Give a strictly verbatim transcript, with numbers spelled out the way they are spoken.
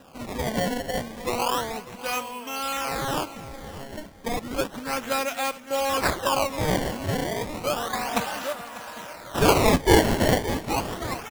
ضبط نظر عباس